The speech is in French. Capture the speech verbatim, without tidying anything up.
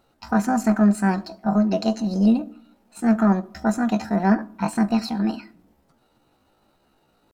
trois cent cinquante-cinq route de Quetteville, cinquante trois cent quatre-vingts à Saint-Père-sur-Mer.